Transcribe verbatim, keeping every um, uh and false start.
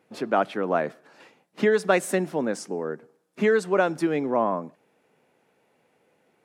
about your life. Here's my sinfulness, Lord. Here's what I'm doing wrong.